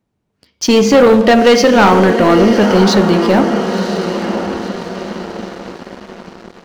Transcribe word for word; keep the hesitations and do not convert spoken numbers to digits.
Cheese room ടെമ്പറേച്ചറിലാവണം കേട്ടോ, അതും പ്രത്യേകം ശ്രദ്ധിക്കാം.